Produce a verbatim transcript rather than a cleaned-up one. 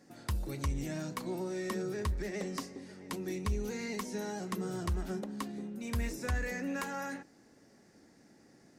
Kwa ajili yako wewe penzi umeniweza mama, nimesarenda.